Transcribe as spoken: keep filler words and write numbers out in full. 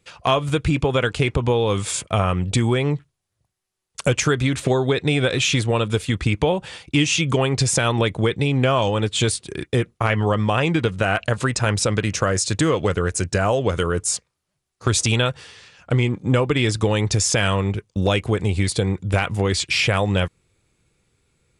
of the people that are capable of um, doing a tribute for Whitney, that she's one of the few people. Is she going to sound like Whitney? No. And it's just, it, I'm reminded of that every time somebody tries to do it, whether it's Adele, whether it's Christina. I mean, nobody is going to sound like Whitney Houston. That voice shall never